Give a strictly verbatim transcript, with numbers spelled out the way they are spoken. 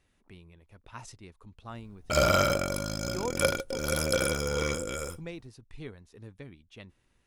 being in a capacity of complying with his who made his appearance in a very gentle